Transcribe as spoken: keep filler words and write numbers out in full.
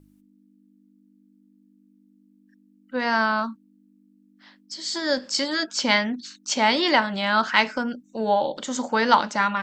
对啊，就是其实前前一两年还和我就是回老家嘛。